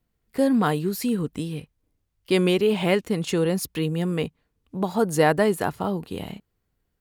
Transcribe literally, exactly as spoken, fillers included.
کر مایوسی ہوتی ہے کہ میرے ہیلتھ انشورنس پریمیم میں بہت زیادہ اضافہ ہو گیا ہے۔